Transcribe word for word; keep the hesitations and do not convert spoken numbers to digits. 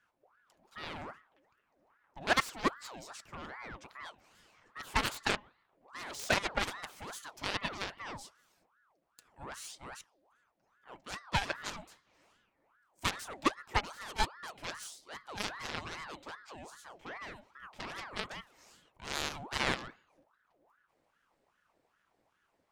Last week Jesus created the world. The first time we are celebrating the first time in our lives. Was yes. A bit better out. Things were getting pretty hard because at the end of the night, Jesus created the world.